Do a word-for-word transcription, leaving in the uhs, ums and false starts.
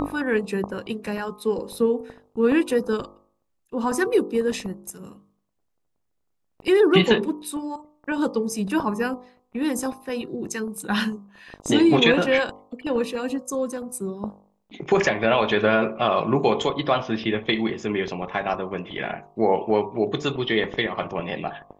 部分人觉得应该要做，所以我就觉得我好像没有别的选择，因为如果其实不做任何东西，就好像有点像废物这样子啊，所以你我觉得我就觉得 OK，我需要去做这样子哦。不过讲真的，我觉得呃，如果做一段时期的废物也是没有什么太大的问题啦。我我我不知不觉也废了很多年了。